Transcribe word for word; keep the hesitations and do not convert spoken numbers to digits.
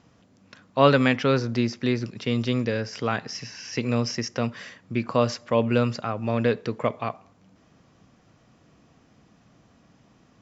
all the metros displays changing the signal system because problems are bound to crop up